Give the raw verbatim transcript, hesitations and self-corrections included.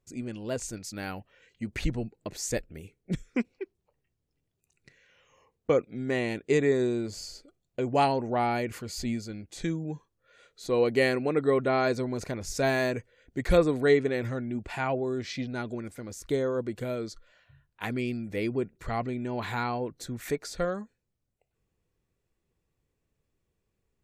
even less sense now. You people upset me. But man, it is a wild ride for season two. So again, Wonder Girl dies. Everyone's kind of sad because of Raven and her new powers. She's now going to Themyscira because, I mean, they would probably know how to fix her.